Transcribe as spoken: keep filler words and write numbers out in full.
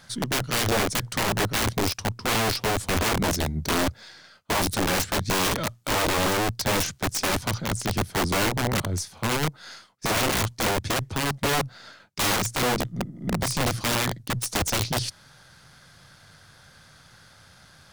übergreifende, als sektorübergreifende Strukturen schon vorhanden sind. Da also zum Beispiel die erweiterte spezialfachärztliche Versorgung als V, Sie haben auch D R P-Partner. Da ist dann ein bisschen die Frage, gibt es tatsächlich